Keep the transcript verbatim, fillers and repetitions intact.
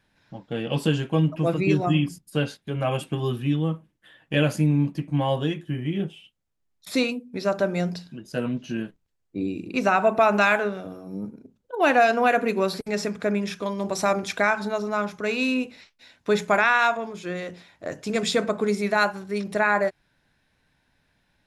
Ok. Ou seja, quando tu Uma fazias vila. isso, disseste que andavas pela vila, era assim tipo uma aldeia que vivias? Sim, exatamente. Isso era muito giro. E, e dava para andar, eh, não era, não era perigoso, tinha sempre caminhos onde não passavam muitos carros, e nós andávamos por aí, depois parávamos, eh, eh, tínhamos sempre a curiosidade de entrar